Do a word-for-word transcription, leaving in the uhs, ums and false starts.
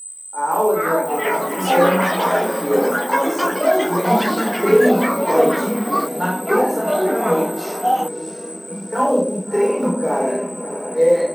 A aula de ortografia é uma quarta-feira. Na terça-feira à noite. Então, o treino, cara, é